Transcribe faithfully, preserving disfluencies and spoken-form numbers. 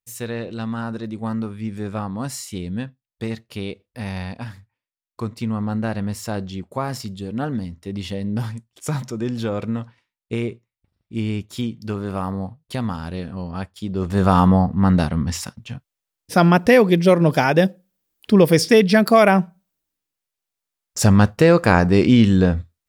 essere la madre di quando vivevamo assieme perché eh, continua a mandare messaggi quasi giornalmente dicendo il santo del giorno e, e chi dovevamo chiamare o a chi dovevamo mandare un messaggio. San Matteo che giorno cade? Tu lo festeggi ancora? San Matteo cade il